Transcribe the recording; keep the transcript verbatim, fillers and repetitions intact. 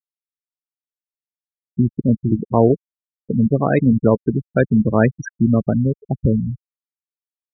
Dies ist natürlich auch von unserer eigenen Glaubwürdigkeit im Bereich des Klimawandels abhängig.